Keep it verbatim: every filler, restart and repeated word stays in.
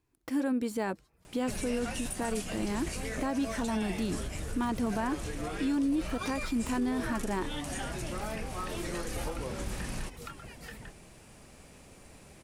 धोरोम बिजाब व्यासय'गिकारिताया दाबि खालामो दि माधवआ इयुननि खोथा खिन्थानो हाग्रा।